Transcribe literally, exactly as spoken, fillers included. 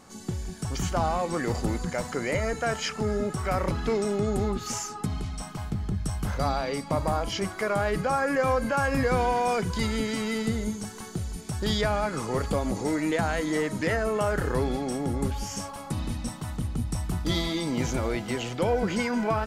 Вставлю хутка кветачку ў картуз. Хай побачить край далё-далёкі, як гуртом гуляе беларус. І не знойдзеш в доўгім